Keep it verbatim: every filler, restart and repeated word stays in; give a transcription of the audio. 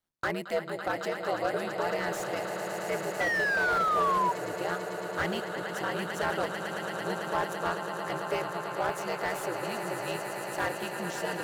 आनी ते बुकाचे कवरूय बरें आसलें. ते बुकाचेर कवर पळोवन भुरग्यांक आनीक उत्साहीत जालो बूक वाचपाक आनी ते बूक वाचलें काय सगळीं भुरगीं सारकीं खूश जालीं.